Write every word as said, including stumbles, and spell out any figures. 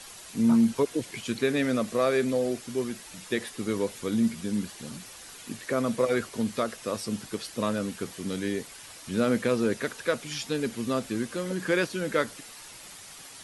Първо впечатление ми направи много хубави текстове в LinkedIn, мисля. И така направих контакт, аз съм такъв странен, като, нали, жена ми каза, как така пишеш на непознатия? Викам, ми харесва ми как ти